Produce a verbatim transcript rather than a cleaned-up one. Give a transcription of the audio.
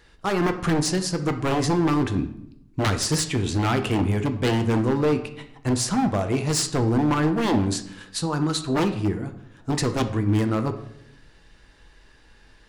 I am a princess of the Brazen Mountain. My sisters and I came here to bathe in the lake, and somebody has stolen my wings, so I must wait here until they bring me another